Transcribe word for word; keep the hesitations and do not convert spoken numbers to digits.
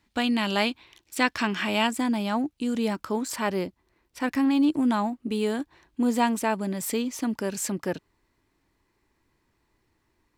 बायनालाय जाखां हाया जानायाव इउरियाखौ सारो, सारखांनायनि उनाव बेयो मोजां जाबोनोसै सोमखोर सोमखोर।